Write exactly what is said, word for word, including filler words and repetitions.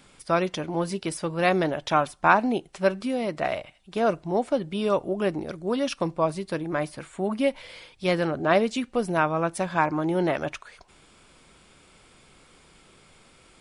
Istoričar muzike svog vremena Charles Parney tvrdio je da je Georg Muffat bio ugledni orguljaš, kompozitor i majstor fuge, jedan od najvećih poznavalaca harmonije u Nemačkoj.